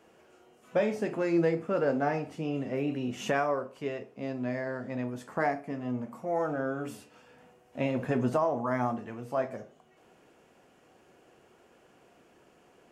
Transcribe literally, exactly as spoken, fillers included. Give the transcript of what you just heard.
Basically, they put a nineteen eighty shower kit in there, and it was cracking in the corners, and it was all rounded. It was like a